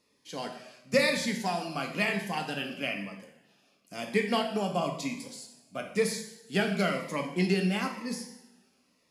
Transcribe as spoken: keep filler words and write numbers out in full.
Short. There she found my grandfather and grandmother. I did not know about Jesus, but this young girl from Indianapolis,